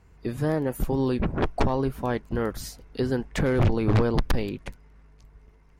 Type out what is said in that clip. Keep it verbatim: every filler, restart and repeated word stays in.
Even a fully qualified nurse isn't terribly well paid.